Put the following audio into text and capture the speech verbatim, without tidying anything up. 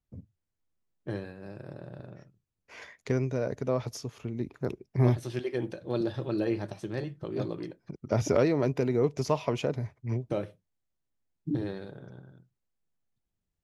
آه... كده انت كده واحد صفر ليك. واحد ها. صفر ليك انت ولا ولا ايه؟ هتحسبها لي؟ طب يلا بينا. أحسن. ايوه، ما انت اللي جاوبت صح مش انا. طيب. آه...